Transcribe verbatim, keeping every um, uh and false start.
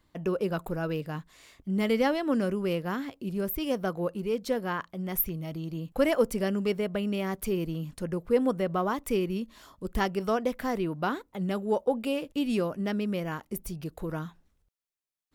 andũ ĩgakũra wega. Na rĩrĩa wĩ mũnoru wega, irio cigethagwo irĩ njega na cina riri. Kũrĩ ũtiganu mĩthemba-inĩ ya tĩri, tondũ kwĩ mũthemba wa tĩri ũtangĩthondeka rĩũmba, naguo ũngĩ irio na mĩmera itingĩkũra.